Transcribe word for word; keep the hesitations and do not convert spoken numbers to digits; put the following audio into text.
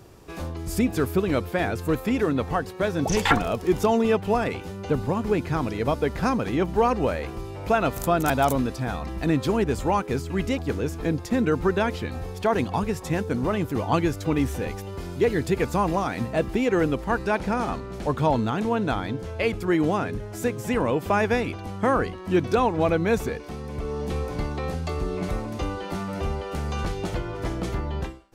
Seats are filling up fast for Theater in the Park's presentation of It's Only a Play, the Broadway comedy about the comedy of Broadway. Plan a fun night out on the town and enjoy this raucous, ridiculous, and tender production, starting August tenth and running through August twenty-sixth. Get your tickets online at theater in the park dot com or call nine one nine, eight three one, six zero five eight. Hurry, you don't want to miss it.